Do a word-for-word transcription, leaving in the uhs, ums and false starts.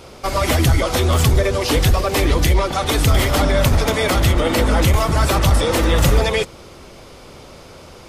Eu tenho sugere no shape da nele, eu tenho uma cabeça e cadê? Tudo vira de mim, nem pra já passei, eu tenho